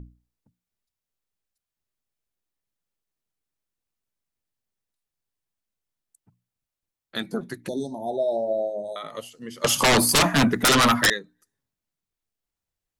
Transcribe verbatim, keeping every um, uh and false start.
انت بتتكلم على أش... مش اشخاص، صح؟ انت بتتكلم على حاجات.